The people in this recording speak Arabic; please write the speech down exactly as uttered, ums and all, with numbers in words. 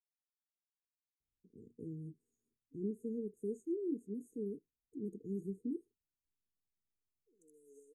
اعمل فيها ريلاكسيشن وفي نفس الوقت ما تبقاش رخمة.